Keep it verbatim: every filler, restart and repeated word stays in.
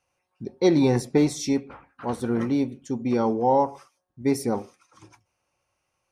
The alien spaceship was revealed to be a war vessel.